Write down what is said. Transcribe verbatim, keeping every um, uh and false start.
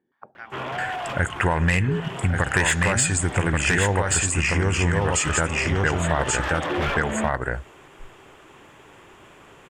Actualment imparteix classes de televisió a la prestigiosa Universitat Pompeu Fabra.